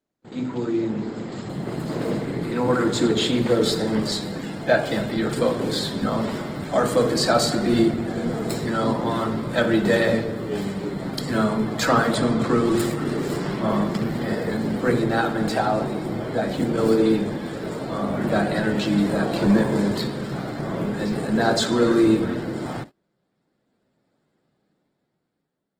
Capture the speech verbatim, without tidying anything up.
equally in, in order to achieve those things, that can't be your focus. You know, our focus has to be, you know, on every day, you know, trying to improve um, and bringing that mentality, that humility, um, that energy, that commitment, um, and, and that's really